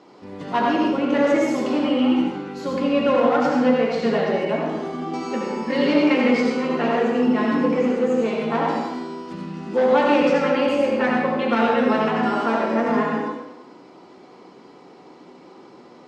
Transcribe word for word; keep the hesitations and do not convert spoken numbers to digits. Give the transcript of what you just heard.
अभी पूरी तरह से सूखे नहीं है, सूखेंगे तो और सुंदर टेक्सचर आ जाएगा। The brilliant conditioning that has been done because of this hair pack, बहुत ही अच्छा। मैंने इस हेयर पैक को अपने बालों में वन एंड हाफ आवर रखा था।